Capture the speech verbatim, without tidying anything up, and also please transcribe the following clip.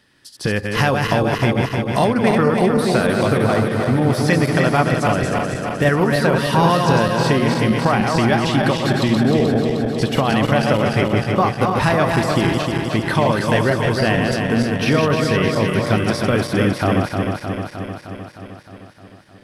To help older people. Older people are also, by the way, more cynical of advertising. They're also harder to impress, so you actually got to do more to try and impress older people. But the payoff is huge because they represent the majority of the kind of disposable income.